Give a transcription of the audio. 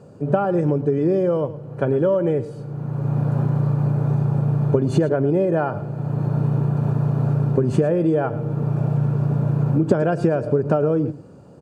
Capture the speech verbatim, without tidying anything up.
Orientales, Montevideo, Canelones, Policía Caminera, Policía Aérea. Muchas gracias por estar hoy.